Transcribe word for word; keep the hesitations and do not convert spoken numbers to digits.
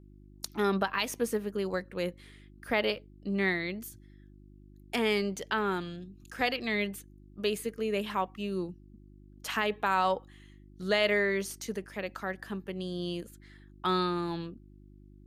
Um, but I specifically worked with credit nerds, and um, credit nerds, basically they help you type out letters to the credit card companies, um,